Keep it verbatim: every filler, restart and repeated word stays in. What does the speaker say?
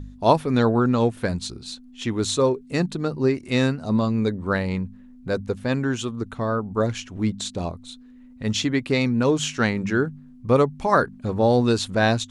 Often there were no fences. She was so intimately in among the grain that the fenders of the car brushed wheat stalks, and she became no stranger, but a part of all this vast